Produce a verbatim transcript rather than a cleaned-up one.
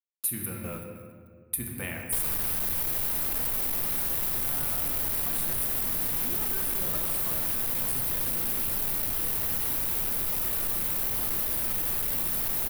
to the, the to the bands.